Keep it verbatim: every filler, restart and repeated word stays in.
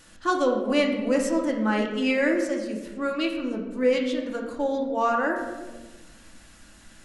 How the wind whistled in my ears as you threw me from the bridge into the cold water.